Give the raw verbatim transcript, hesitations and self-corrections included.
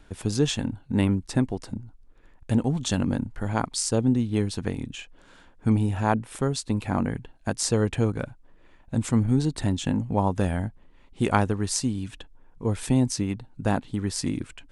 a physician named Templeton, an old gentleman perhaps seventy years of age, whom he had first encountered at Saratoga, and from whose attention while there he either received or fancied that he received